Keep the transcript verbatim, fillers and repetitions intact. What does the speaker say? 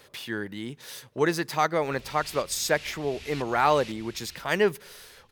purity. What does it talk about when it talks about sexual immorality, which is kind of